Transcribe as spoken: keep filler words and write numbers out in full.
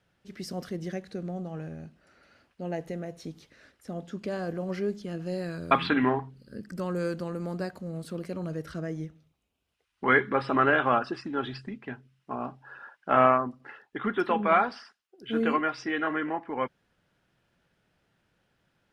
qui puisse entrer directement dans, le, dans la thématique. C'est en tout cas l'enjeu qu'il y avait euh, Absolument. dans le, dans le mandat qu'on, sur lequel on avait travaillé. Oui, bah, ça m'a l'air assez synergistique. Voilà. Euh, écoute, le temps passe. Je oui. te remercie énormément pour...